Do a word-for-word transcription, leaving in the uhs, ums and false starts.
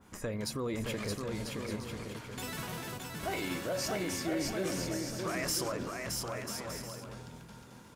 thing. It's really intricate. It's really intricate. Hey, wrestling is serious business. Wrestling, wrestling, wrestling.